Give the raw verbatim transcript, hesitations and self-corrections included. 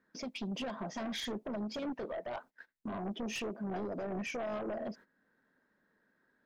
一些品质好像是不能兼得的。嗯，就是可能有的人说我